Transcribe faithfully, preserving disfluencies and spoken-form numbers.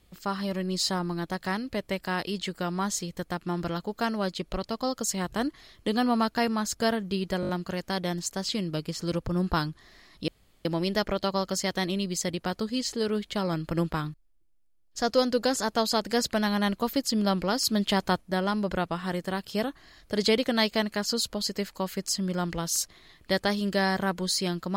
Fahairunisa mengatakan P T K A I juga masih tetap memberlakukan wajib protokol kesehatan dengan memakai masker di dalam kereta dan stasiun bagi seluruh penumpang. Ia meminta protokol kesehatan ini bisa dipatuhi seluruh calon penumpang. Satuan Tugas atau Satgas Penanganan covid sembilan belas mencatat dalam beberapa hari terakhir terjadi kenaikan kasus positif covid sembilan belas. Data hingga Rabu siang kemarin